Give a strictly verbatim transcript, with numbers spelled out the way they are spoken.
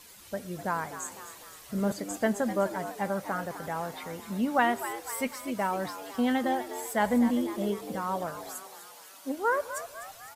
But you guys, the most expensive book I've ever found at the Dollar Tree, U S sixty dollars, Canada seventy-eight dollars. What?